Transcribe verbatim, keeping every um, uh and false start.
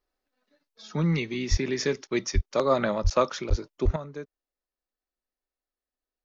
Sunniviisiliselt võtsid taganevad sakslased tuhanded